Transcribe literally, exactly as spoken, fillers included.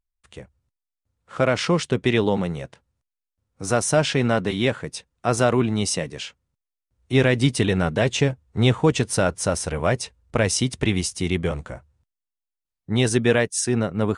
Хорошо, что перелома нет. За Сашей надо ехать, а за руль не сядешь. И родители на даче, не хочется отца срывать, просить привезти ребенка. Не забирать сына на выходные.